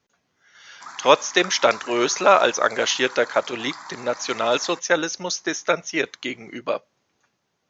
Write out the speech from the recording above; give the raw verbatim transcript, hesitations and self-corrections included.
Trotzdem stand Rösler als engagierter Katholik dem Nationalsozialismus distanziert gegenüber.